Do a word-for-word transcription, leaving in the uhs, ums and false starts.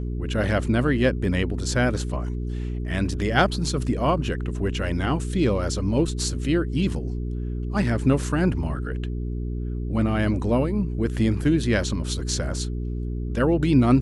which I have never yet been able to satisfy, and the absence of the object of which I now feel as a most severe evil, I have no friend, Margaret. When I am glowing with the enthusiasm of success, there will be none